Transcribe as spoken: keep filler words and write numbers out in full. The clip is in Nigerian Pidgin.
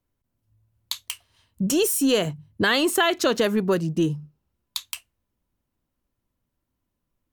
Dis year na inside church everybody dey.